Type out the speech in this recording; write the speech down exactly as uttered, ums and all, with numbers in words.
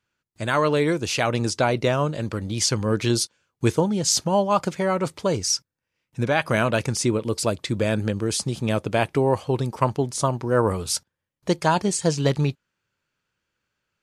An hour later, the shouting has died down, and Bernice emerges with only a small lock of hair out of place. In the background, I can see what looks like two band members sneaking out the back door holding crumpled sombreros. The goddess has led me